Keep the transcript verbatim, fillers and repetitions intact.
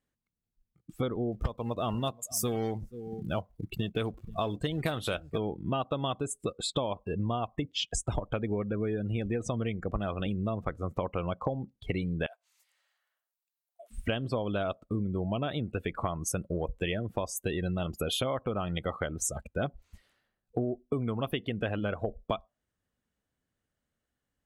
För att prata om något annat så ja, knyta ihop allting kanske. Så Mata Matic, start, Matic startade igår. Det var ju en hel del som rynkade på näsan innan faktiskt han startade. Man kom kring det. Främst var väl det att ungdomarna inte fick chansen återigen fast det i den närmsta kört och Rangnick har själv sagt det. Och ungdomarna fick inte heller hoppa